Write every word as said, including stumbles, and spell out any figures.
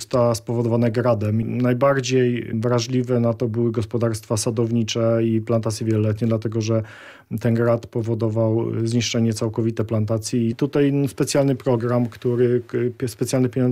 spowodowane gradem. Najbardziej wrażliwe na to były gospodarstwa sadownicze i plantacje wieloletnie, dlatego że ten grad powodował zniszczenie całkowite plantacji i tutaj specjalny program, który specjalne pieniądze